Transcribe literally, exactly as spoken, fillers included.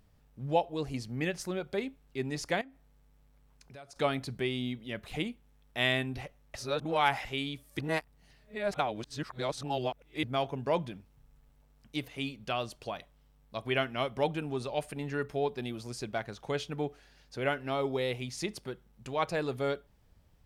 What will his minutes limit be in this game? That's going to be, you know, key. And so that's why he finished. Yes, no, it Malcolm Brogdon, if he does play. Like, we don't know. Brogdon was off an injury report, then he was listed back as questionable. So we don't know where he sits. But Duarte Levert,